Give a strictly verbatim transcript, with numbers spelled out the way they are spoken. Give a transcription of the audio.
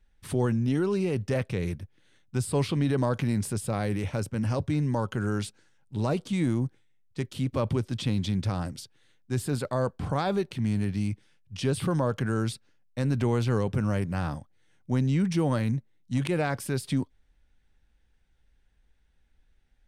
For nearly a decade, the Social Media Marketing Society has been helping marketers like you to keep up with the changing times. This is our private community just for marketers, and the doors are open right now. When you join, you get access to